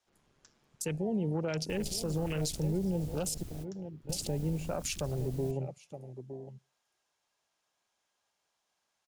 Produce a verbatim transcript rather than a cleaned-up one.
Zerboni wurde als ältester Sohn eines vermögenden Brasilianer italienischer Abstammung geboren.